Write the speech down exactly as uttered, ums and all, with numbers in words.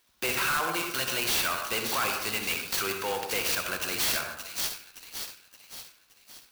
Bydd hawl i bleidleisio ddim gwaith yn unig trwy bob dull o bleidleisio.